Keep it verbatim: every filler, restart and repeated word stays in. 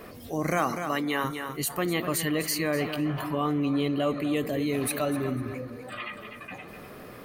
Horra, baina, Espainiako selekzioarekin joan ginen lau pilotari euskaldun.